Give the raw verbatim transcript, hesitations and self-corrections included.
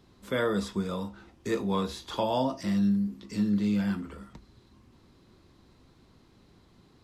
Ferris wheel. It was tall and in diameter.